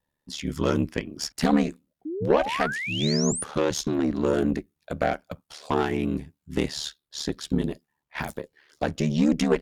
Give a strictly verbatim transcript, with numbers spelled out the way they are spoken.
you've learned things. Tell me, what have you personally learned about applying this six-minute habit? Like, do you do it